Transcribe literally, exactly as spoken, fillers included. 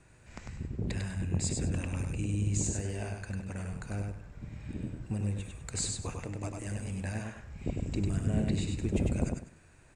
Dan sebentar lagi saya akan berangkat menuju ke sebuah tempat yang indah, di mana di situ juga